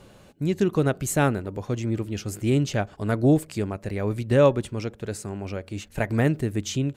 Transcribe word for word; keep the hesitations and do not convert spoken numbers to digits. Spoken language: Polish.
Nie tylko napisane, no bo chodzi mi również o zdjęcia, o nagłówki, o materiały wideo być może, które są może jakieś fragmenty, wycinki,